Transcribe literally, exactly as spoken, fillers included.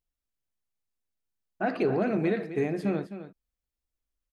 Ah, qué bueno, mira que te den eso.